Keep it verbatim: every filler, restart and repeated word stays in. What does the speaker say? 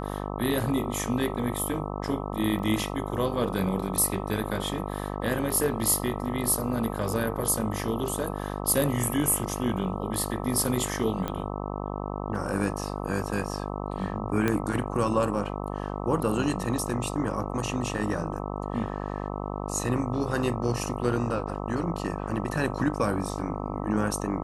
Ve yani şunu da eklemek istiyorum. Çok e, değişik bir kural vardı hani orada bisikletlere karşı. Eğer mesela bisikletli bir insanla hani kaza yaparsan, bir şey olursa sen yüzde yüz suçluydun. O bisikletli insana hiçbir şey olmuyordu. Ya evet, evet, evet. Hı. Böyle garip kurallar var. Bu arada az önce tenis demiştim ya, aklıma şimdi şey geldi. Hı. Senin bu hani boşluklarında diyorum ki hani bir tane kulüp var bizim üniversitenin